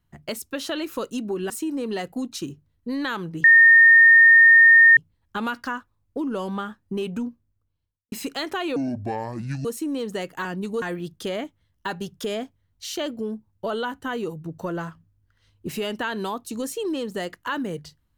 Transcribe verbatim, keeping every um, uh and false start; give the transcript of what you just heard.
especially for Igbo, see name like Uche, Nnamdi, Amaka, Uloma, Nedu. If you enter Yoruba, you go see names like and you go Arike, Abike, Shegun, or Latayo Bukola. If you enter North, you go see names like Ahmed,